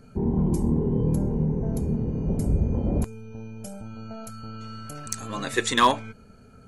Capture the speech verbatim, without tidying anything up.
I'm on that fifteen oh.